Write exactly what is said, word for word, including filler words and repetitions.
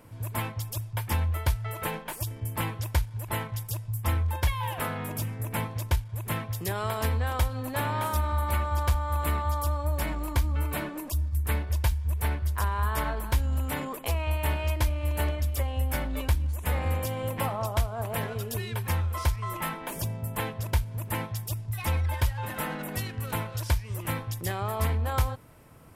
No, no, no. I'll do anything you say, boy. No, no.